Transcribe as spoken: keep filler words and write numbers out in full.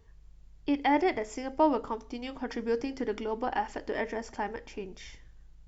it added that Singapore will continue contributing to the global effort to address climate change